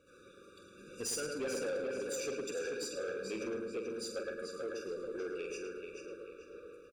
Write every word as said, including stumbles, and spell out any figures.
The southwest of its tributaries are numerous agricultural irrigation.